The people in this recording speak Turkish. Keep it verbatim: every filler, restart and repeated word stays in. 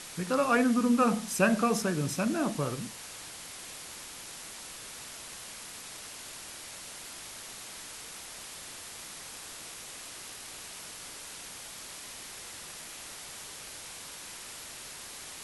Pekala aynı durumda sen kalsaydın sen ne yapardın?